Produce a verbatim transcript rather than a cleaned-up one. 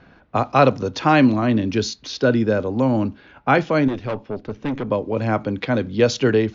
uh, out of the timeline and just study that alone. I find it helpful to think about what happened kind of yesterday